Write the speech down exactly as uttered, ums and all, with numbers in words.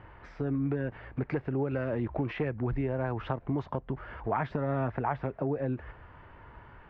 مثل الولا يكون شاب وهذه راه شرط مسقط وعشرة في العشرة الأوائل